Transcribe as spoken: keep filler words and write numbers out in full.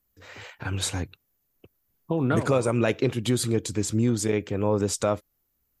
I'm just like, oh no, because I'm like introducing her to this music and all this stuff.